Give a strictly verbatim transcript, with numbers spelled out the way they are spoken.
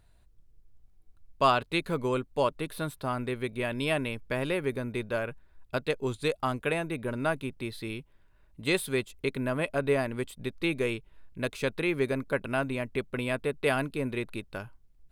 ਭਾਰਤੀ ਖਗੋਲ ਭੌਤਿਕ ਸੰਸਥਾਨ ਦੇ ਵਿਗਿਆਨੀਆਂ ਨੇ ਪਹਿਲੇ ਵਿਘਨ ਦੀ ਦਰ ਅਤੇ ਉਸਦੇ ਅੰਕੜਿਆਂ ਦੀ ਗਣਨਾ ਕੀਤੀ ਸੀ, ਜਿਸ ਵਿੱਚ ਇੱਕ ਨਵੇਂ ਅਧਿਐਨ ਵਿੱਚ ਦਿੱਤੀ ਗਈ ਨਕਸ਼ੱਤਰੀ ਵਿਘਨ ਘਟਨਾ ਦੀਆਂ ਟਿੱਪਣੀਆਂ ਤੇ ਧਿਆਨ ਕੇਂਦ੍ਰਿਤ ਕੀਤਾ।